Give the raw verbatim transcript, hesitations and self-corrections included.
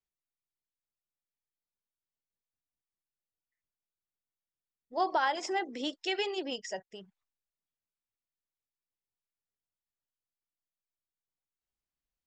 वो बारिश में भीग के भी नहीं भीग सकती।